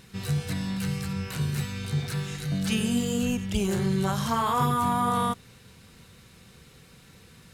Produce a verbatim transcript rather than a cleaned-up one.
Deep in my heart.